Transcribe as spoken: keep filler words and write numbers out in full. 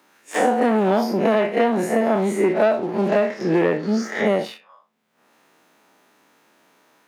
Certainement, son caractère ne s'affermissait pas au contact de la douce créature.